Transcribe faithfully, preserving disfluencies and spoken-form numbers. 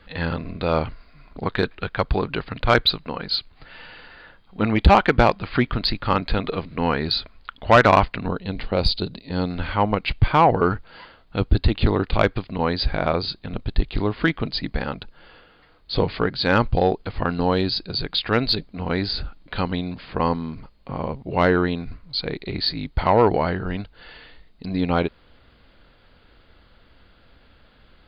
and uh, look at a couple of different types of noise. When we talk about the frequency content of noise, quite often we're interested in how much power a particular type of noise has in a particular frequency band. So for example, if our noise is extrinsic noise coming from uh, wiring, say A C power wiring in the United